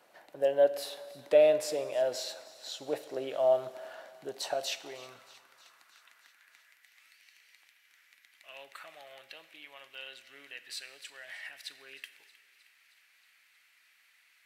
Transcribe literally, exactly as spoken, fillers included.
And they're not dancing as swiftly on the touchscreen. Oh, come on, don't be one of those rude episodes where I have to wait for